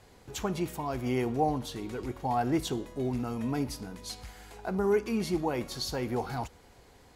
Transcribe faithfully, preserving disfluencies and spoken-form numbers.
A twenty-five year warranty that require little or no maintenance, and are an easy way to save your house.